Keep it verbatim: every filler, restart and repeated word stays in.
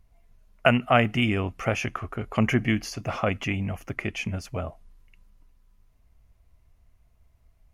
An ideal pressure cooker contributes to the hygiene of the kitchen as well.